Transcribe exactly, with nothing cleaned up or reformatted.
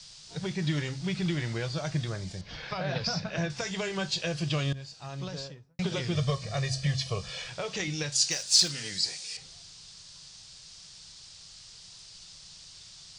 We can do it in we can do it in Wales. I can do anything. Fabulous. Uh, thank you very much uh, for joining us. And bless you. Uh, good luck with the book, and it's beautiful. Okay, let's get some music.